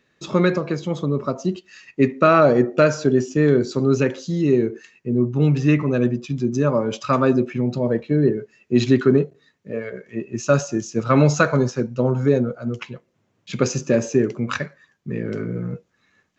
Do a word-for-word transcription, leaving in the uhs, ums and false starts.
se remettre en question sur nos pratiques et de pas et de pas se laisser euh, sur nos acquis et, et nos bons biais qu'on a l'habitude de dire euh, je travaille depuis longtemps avec eux et, et je les connais. Euh, et, et ça, c'est, c'est vraiment ça qu'on essaie d'enlever à, no, à nos clients. Je sais pas si c'était assez euh, concret, mais euh,